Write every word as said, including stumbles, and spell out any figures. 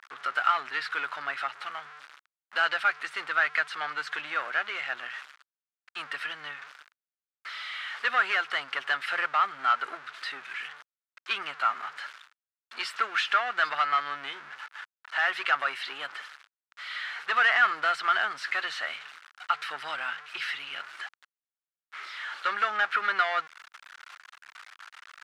Att det aldrig skulle komma ifatt honom. Det hade faktiskt inte verkat som om det skulle göra det heller. Inte förrän nu. Det var helt enkelt en förbannad otur. Inget annat. I storstaden var han anonym. Här fick han vara i fred. Det var det enda som han önskade sig. Att få vara i fred. De långa promenad